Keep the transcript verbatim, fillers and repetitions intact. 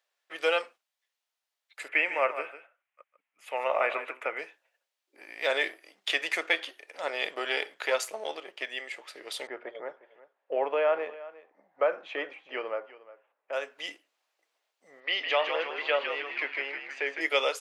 Bir dönem köpeğim vardı. Sonra ayrıldık tabii. Yani kedi köpek hani böyle kıyaslama olur ya, kediyi mi çok seviyorsun köpek mi? Orada yani ben şey diyordum hep. Yani bir bir canlı bir canlıyı bir köpeğin sevdiği kadar